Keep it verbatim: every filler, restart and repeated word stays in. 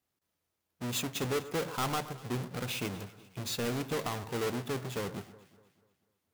Gli succedette Ahmad bin Rashid, in seguito a un colorito episodio.